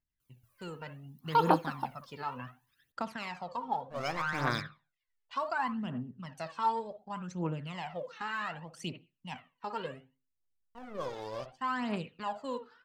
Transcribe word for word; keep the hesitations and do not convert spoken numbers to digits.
คือมันในฤดูกาลในความคิดเรานะกาแฟเขาก็หอมหมดแล้วนะเท่ากันเหมือนเหมือนจะเข้าวันทูทูเลยเนี่ยแหละหกห้าหรือหกสิบเนี่ยเท่ากันเลยโอ้โหใช่แล้วคือ